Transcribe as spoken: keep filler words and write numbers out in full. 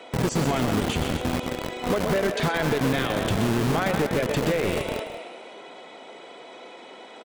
This is Lionel Richie. What better time than now to be reminded that today